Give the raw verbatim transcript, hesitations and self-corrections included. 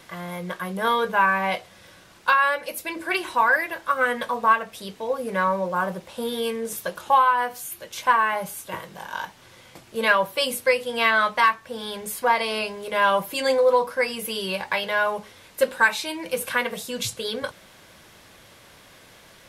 And I know that um, it's been pretty hard on a lot of people, you know, a lot of the pains, the coughs, the chest, and the, you know, face breaking out, back pain, sweating, you know, feeling a little crazy. I know depression is kind of a huge theme.